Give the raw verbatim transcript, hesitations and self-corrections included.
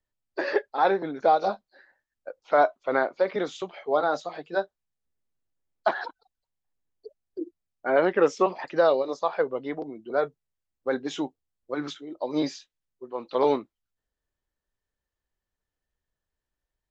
عارف البتاع ده؟ ف... فانا فاكر الصبح وانا صاحي كده. انا فاكر الصبح كده وانا صاحي وبجيبه من الدولاب والبسه، والبس فيه القميص والبنطلون.